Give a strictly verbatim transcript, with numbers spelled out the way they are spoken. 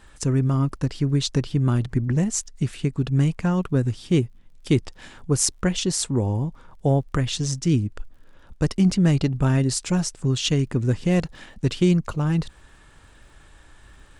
The remark that he wished that he might be blessed if he could make out whether he, Kit, was precious raw or precious deep, but intimated by a distrustful shake of the head that he inclined